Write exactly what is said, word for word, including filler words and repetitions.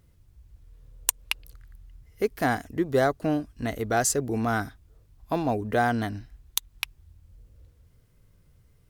Eka dubaako na ebaasa bom a ɔma wo do anan.